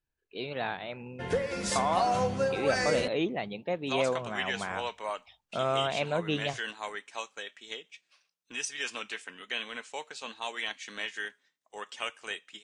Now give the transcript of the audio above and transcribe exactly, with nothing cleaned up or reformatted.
kiểu như là em có kiểu là có để ý là những cái video nào mà uh, em nói riêng nha.